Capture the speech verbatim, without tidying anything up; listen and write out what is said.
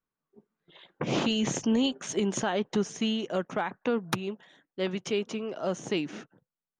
He sneaks inside to see a tractor beam levitating a safe.